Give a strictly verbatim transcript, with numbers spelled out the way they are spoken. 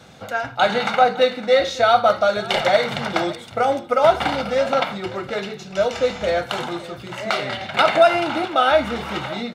Tá. A gente vai ter que deixar a batalha de dez minutos para um próximo desafio, porque a gente não tem peças o suficiente. É. Apoiem demais esse vídeo.